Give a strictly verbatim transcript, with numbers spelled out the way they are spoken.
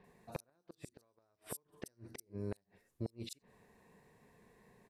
L'apparato si trova a Forte Antenne, municipio